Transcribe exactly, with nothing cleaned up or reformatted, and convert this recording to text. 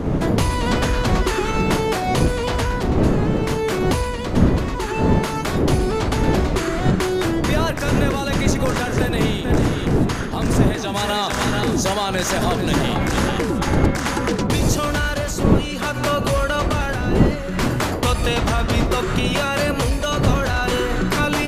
प्यार करने वाले किसी को डरते नहीं, हमसे है जमाना, जमाने से हम नहीं। बिछोना रे सोई हाथ गोड़ बाड़ाए, तोते भाभी तो किया रे मुंड गड़ाए, खाली